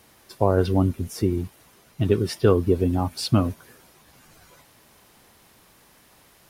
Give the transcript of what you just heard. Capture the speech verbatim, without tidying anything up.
as far as one could see, and it was still giving off smoke.